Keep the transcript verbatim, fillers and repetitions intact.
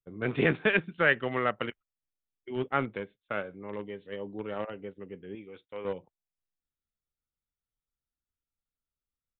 ¿Me entiendes? O sea, como la película antes, ¿sabes? No lo que se ocurre ahora, que es lo que te digo, es todo